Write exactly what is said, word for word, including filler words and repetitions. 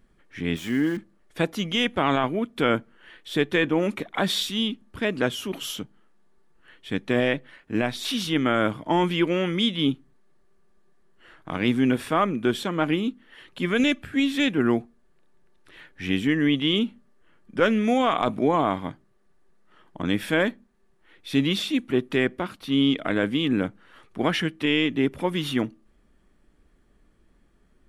Jésus, fatigué par la route, s'était donc assis près de la source. C'était la sixième heure, environ midi. Arrive une femme de Samarie qui venait puiser de l'eau. Jésus lui dit « Donne-moi à boire ». En effet, ses disciples étaient partis à la ville pour acheter des provisions.